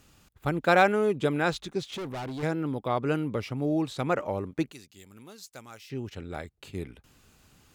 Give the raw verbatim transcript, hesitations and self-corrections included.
فنکارانہٕ gymnastics چھِ واریٛاہَن مُقابلَن بشموٗل summer Olympic games منٛز تماشہٕ وٕچھن لایق کھیل۔